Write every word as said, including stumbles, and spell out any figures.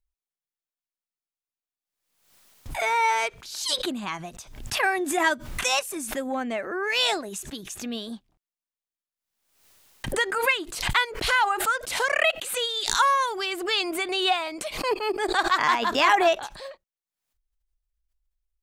Uh, she can have it. Turns out this is the one that really speaks to me. The great and powerful Trixie always wins in the end. I doubt it.